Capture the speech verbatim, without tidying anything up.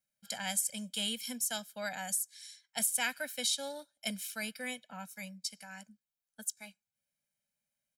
us and gave himself for us, a sacrificial and fragrant offering to God. Let's pray.